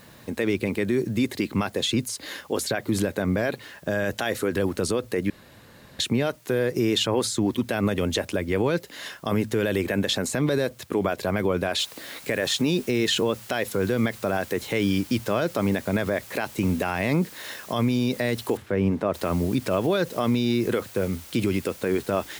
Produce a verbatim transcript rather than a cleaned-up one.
Tevékenykedő Dietrich Mateschitz, osztrák üzletember Tájföldre utazott egy miatt, és a hosszú út után nagyon jetlagje volt, amitől elég rendesen szenvedett, próbált rá megoldást keresni, és ott Tájföldön megtalált egy helyi italt, aminek a neve Krating Daeng, ami egy koffein tartalmú ital volt, ami rögtön kigyógyította őt a